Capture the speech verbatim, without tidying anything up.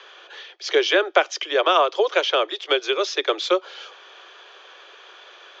Puis ce que j'aime particulièrement, entre autres à Chambly, tu me le diras si c'est comme ça,